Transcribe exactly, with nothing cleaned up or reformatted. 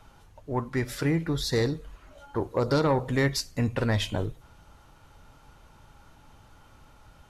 would be free to sell to other outlets international.